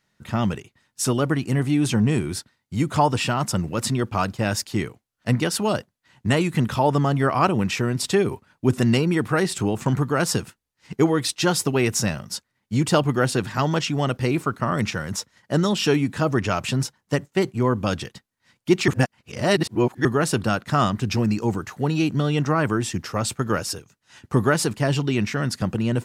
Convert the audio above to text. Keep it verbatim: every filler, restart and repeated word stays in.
comedy, celebrity interviews, or news, you call the shots on what's in your podcast queue. And guess what? Now you can call them on your auto insurance too, with the Name Your Price tool from Progressive. It works just the way it sounds. You tell Progressive how much you want to pay for car insurance, and they'll show you coverage options that fit your budget. Get your head to Progressive dot com to join the over twenty-eight million drivers who trust Progressive. Progressive Casualty Insurance Company and